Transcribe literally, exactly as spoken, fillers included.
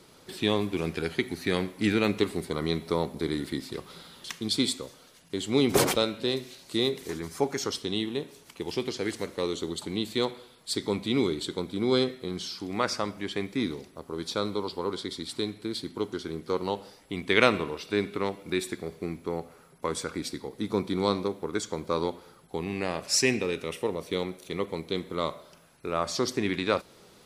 durante la ejecución y durante el funcionamiento del edificio. Insisto, es muy importante que el enfoque sostenible que vosotros habéis marcado desde vuestro inicio se continúe y se continúe en su más amplio sentido, aprovechando los valores existentes y propios del entorno, integrándolos dentro de este conjunto paisajístico y continuando, por descontado, con una senda de transformación que no contempla la sostenibilidad